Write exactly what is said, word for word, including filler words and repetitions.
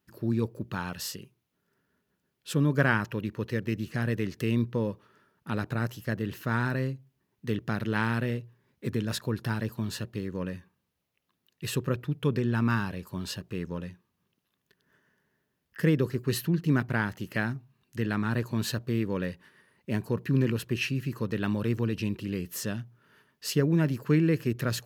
di cui occuparsi. Sono grato di poter dedicare del tempo alla pratica del fare, del parlare e dell'ascoltare consapevole, e soprattutto dell'amare consapevole. Credo che quest'ultima pratica, dell'amare consapevole e ancor più nello specifico dell'amorevole gentilezza, sia una di quelle che trascorrono